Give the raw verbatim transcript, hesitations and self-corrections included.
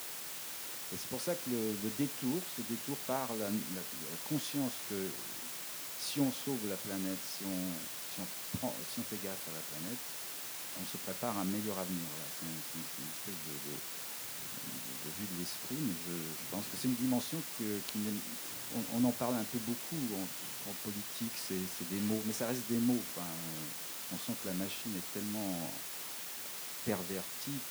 Et c'est pour ça que le, le détour, ce détour par la, la, la conscience que si on sauve la planète, si on, si on, prend, si on fait gaffe à la planète, on se prépare à un meilleur avenir. Voilà. C'est, une, c'est une espèce de, de, de, de vue de l'esprit, mais je, je pense que c'est une dimension que, qui n'est, on, on en parle un peu beaucoup en, en politique, c'est, c'est des mots, mais ça reste des mots. Enfin, on sent que la machine est tellement pervertie